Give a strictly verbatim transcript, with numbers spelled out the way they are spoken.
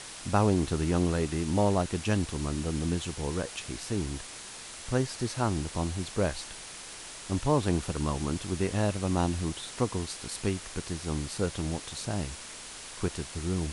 bowing to the young lady more like a gentleman than the miserable wretch he seemed, placed his hand upon his breast, and pausing for a moment with the air of a man who struggles to speak but is uncertain what to say, quitted the room.